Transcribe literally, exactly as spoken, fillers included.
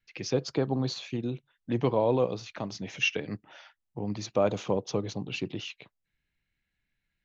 Die Gesetzgebung ist viel liberaler, also ich kann es nicht verstehen, warum diese beiden Fahrzeuge so unterschiedlich